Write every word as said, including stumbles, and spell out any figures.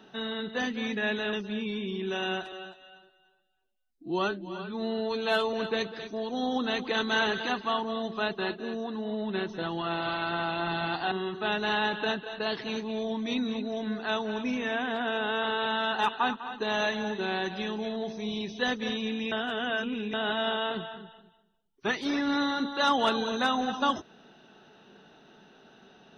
تجد سبيلا ودوا لو تكفرون كما كفروا فتكونون سواء فلا تتخذوا منهم أولياء حتى يهاجروا في سبيل الله فإن تولوا فخذوا